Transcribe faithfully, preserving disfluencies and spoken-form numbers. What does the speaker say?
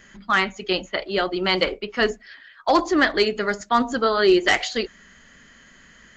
compliance against that E L D mandate, because ultimately the responsibility is actually